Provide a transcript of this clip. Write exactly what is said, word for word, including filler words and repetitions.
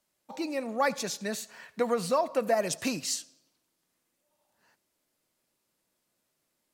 walking in righteousness, the result of that is peace.